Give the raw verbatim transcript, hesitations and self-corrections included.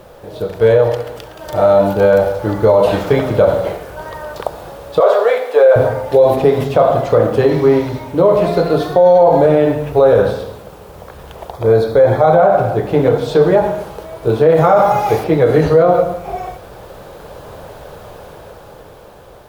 It's of Baal, and uh, who God defeated them. So as I read uh, First Kings chapter twenty, we notice that there's four main players. There's Ben-Hadad, the king of Syria. There's Ahab, the king of Israel.